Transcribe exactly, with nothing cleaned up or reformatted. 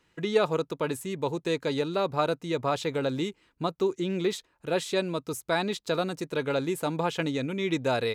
ಒಡಿಯಾ ಹೊರತುಪಡಿಸಿ ಬಹುತೇಕ ಎಲ್ಲಾ ಭಾರತೀಯ ಭಾಷೆಗಳಲ್ಲಿ ಮತ್ತು ಇಂಗ್ಲಿಷ್, ರಷ್ಯನ್ ಮತ್ತು ಸ್ಪ್ಯಾನಿಷ್ ಚಲನಚಿತ್ರಗಳಲ್ಲಿ ಸಂಭಾಷಣೆಯನ್ನು ನೀಡಿದ್ದಾರೆ.